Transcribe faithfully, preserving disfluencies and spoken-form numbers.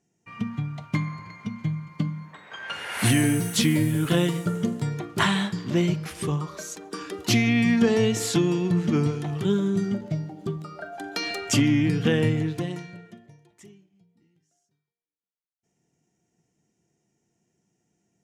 Dieu, tu règnes avec force, tu es souverain, tu révèles.